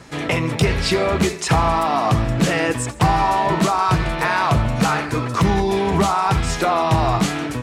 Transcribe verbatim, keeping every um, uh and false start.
And get your guitar, let's all rock out like a cool rock star.